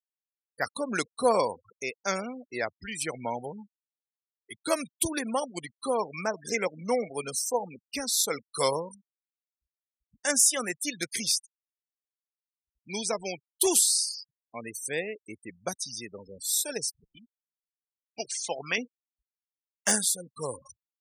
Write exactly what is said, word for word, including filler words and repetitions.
Car comme le corps est un et a plusieurs membres, et comme tous les membres du corps, malgré leur nombre, ne forment qu'un seul corps, ainsi en est-il de Christ. Nous avons tous, en effet, été baptisés dans un seul esprit pour former un seul corps.